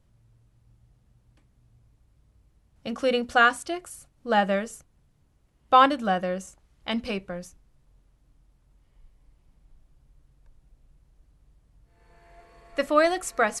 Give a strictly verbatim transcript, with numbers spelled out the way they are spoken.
including plastics, leathers, bonded leathers, and papers. The Foil Express